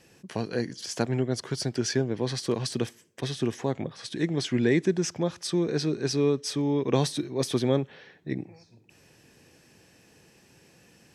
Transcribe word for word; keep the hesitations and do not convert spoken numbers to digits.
wa äh, das darf mich nur ganz kurz interessieren, weil was hast du hast du da was hast du davor gemacht? Hast du irgendwas Relatedes gemacht zu also also zu oder hast du weißt du, was ich meine? Irgend